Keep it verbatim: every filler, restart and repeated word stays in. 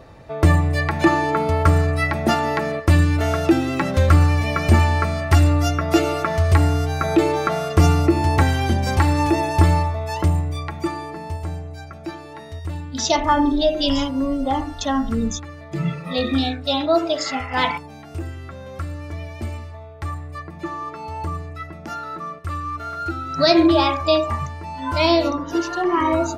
Esa familia tiene algunas challenges. Les tengo que sacar. Buen día, artesano. Traigo sus tomadas.